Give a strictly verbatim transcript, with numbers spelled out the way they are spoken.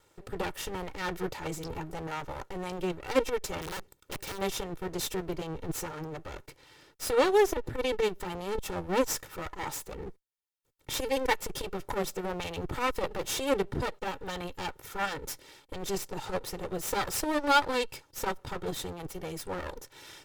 production and advertising of the novel, and then gave Edgerton a commission for distributing and selling the book. So it was a pretty big financial risk for Austen. She then got to keep, of course, the remaining profit, but she had to put that money up front in just the hopes that it would sell. So a lot like self-publishing in today's world.